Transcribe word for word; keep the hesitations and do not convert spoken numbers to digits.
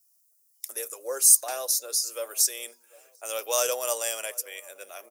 They have the worst spinal stenosis I've ever seen. And they're like, well, I don't want a laminectomy. And then I'm